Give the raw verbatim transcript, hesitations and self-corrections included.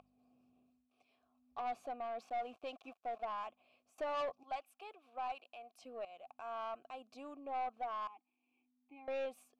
Awesome, Araceli. Thank you for that. So let's get right into it. Um, I do know that there is